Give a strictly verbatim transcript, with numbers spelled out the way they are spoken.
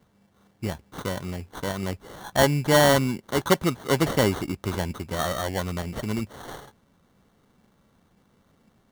Yeah, certainly, certainly. And um, a couple of other shows that you've presented that I, I want to mention. I mean,